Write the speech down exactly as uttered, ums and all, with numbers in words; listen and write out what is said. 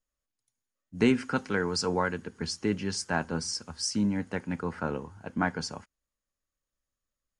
Dave Cutler was awarded the prestigious status of Senior Technical Fellow at Microsoft.